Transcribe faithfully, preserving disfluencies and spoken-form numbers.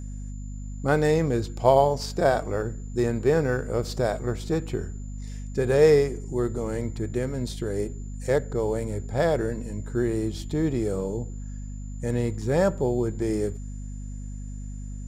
My name is Paul Statler, the inventor of Statler Stitcher. Today we're going to demonstrate echoing a pattern in Creative Studio. An example would be if